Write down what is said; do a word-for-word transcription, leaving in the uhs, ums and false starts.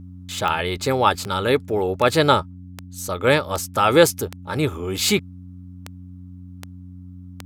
शाळेचें वाचनालय पळोवपाचें ना. सगळें अस्ताव्यस्त आनी हळशीक.